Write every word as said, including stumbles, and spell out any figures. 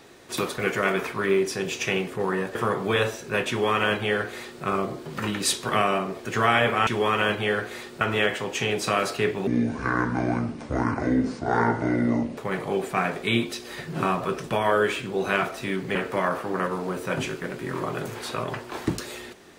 So it's going to drive a three eighths inch chain for you. Different width that you want on here. Um, the, uh, the drive on you want on here on the actual chainsaw is capable of handling point oh five eight, uh, but the bars you will have to make a bar for whatever width that you're going to be running. So